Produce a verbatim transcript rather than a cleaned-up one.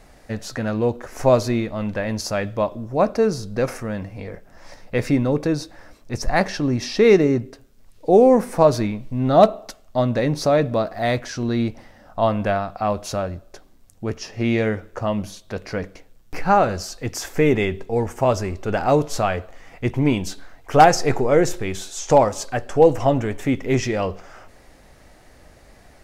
it's gonna look fuzzy on the inside. But what is different here? If you notice, it's actually shaded or fuzzy, not on the inside, but actually on the outside, which here comes the trick. Because it's faded or fuzzy to the outside, it means Class Eco Aerospace starts at twelve hundred feet A G L